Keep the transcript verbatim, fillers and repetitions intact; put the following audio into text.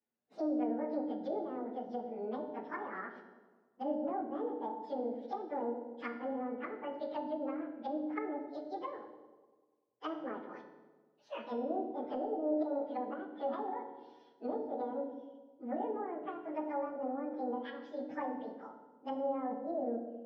either looking to do now, which is just make the playoffs, there's no benefit to scheduling top in your own conference because you're not being punished if you don't. That's my point. Sure. And, me, and to me, Michigan needs to go back to, hey, look, Michigan, we're more impressed with this eleven and one team that actually played people than we are with you